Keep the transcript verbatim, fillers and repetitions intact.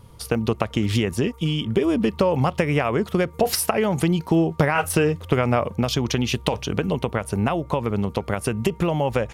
dostęp do takiej wiedzy i byłyby to materiały, które powstają w wyniku pracy, która na naszej uczelni się toczy. Będą to prace naukowe, będą to prace dyplomowe,